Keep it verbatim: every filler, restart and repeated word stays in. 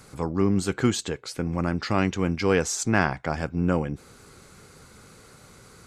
of a room's acoustics than when I'm trying to enjoy a snack I have no in.